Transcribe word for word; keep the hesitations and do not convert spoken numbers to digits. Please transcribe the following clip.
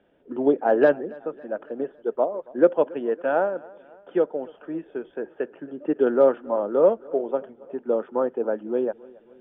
loué à l'année. Ça, c'est la prémisse de base. Le propriétaire qui a construit ce, ce, cette unité de logement-là, supposant que l'unité de logement est évaluée à